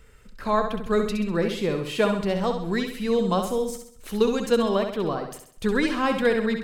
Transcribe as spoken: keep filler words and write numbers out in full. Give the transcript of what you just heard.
Carb-to-protein ratio shown to help refuel muscles, fluids, and electrolytes, to rehydrate and repair